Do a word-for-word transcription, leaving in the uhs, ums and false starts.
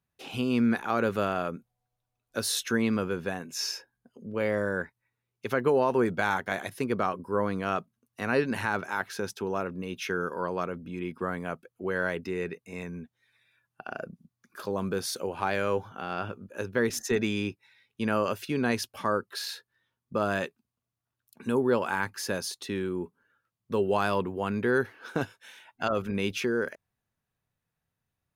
came out of a a stream of events where if I go all the way back, I, I think about growing up, and I didn't have access to a lot of nature or a lot of beauty growing up where I did in uh, Columbus, Ohio, uh, a very city, you know, a few nice parks, but no real access to the wild wonder of nature.